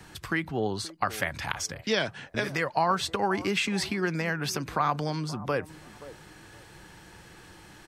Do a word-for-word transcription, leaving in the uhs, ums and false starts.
prequels are fantastic. Yeah. And there are story issues here and there. There's some problems, but